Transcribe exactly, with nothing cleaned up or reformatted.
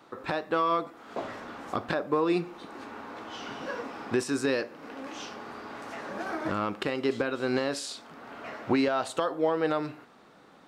A pet dog, a pet bully. This is it. Um, can't get better than this. We uh, start warming them